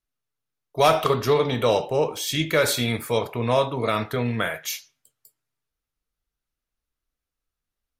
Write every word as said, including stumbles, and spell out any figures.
Quattro giorni dopo, Sika si infortunò durante un match.